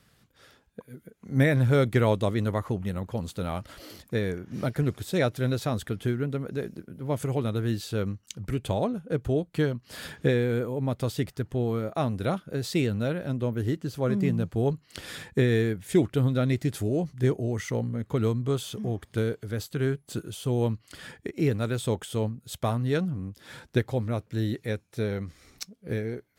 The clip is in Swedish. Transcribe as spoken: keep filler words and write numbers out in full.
med en hög grad av innovation inom konsterna. Eh, man kan nog säga att renässanskulturen det, det, det var förhållandevis eh, brutal epok eh, om man tar sikte på andra eh, scener än de vi hittills varit mm. inne på. Eh, fjortonhundranittiotvå, det år som Columbus mm. åkte västerut, så enades också Spanien. Det kommer att bli ett eh, eh,